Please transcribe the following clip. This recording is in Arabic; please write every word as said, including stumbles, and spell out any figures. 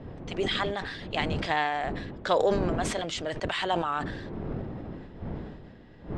مرتبين حالنا يعني ك كأم مثلًا مش مرتبة حالها مع